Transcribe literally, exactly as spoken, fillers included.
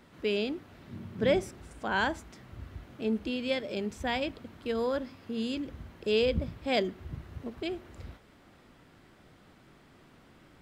pain, brisk, fast, interior, inside, cure, heal, aid, help. Okay.